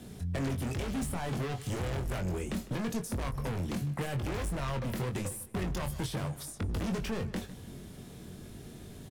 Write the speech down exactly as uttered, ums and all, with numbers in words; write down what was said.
and making every sidewalk your runway. Limited stock only. Grab yours now before they sprint off the shelves. Be the trend.